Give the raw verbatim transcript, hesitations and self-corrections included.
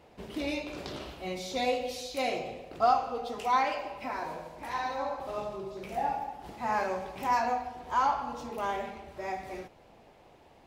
Kick and shake, shake. Up with your right, paddle, paddle. Up with your left, paddle, paddle. Out with your right, back and